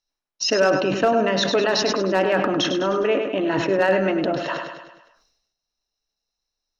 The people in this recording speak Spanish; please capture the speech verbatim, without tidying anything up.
Se bautizó una escuela secundaria con su nombre en la ciudad de Mendoza.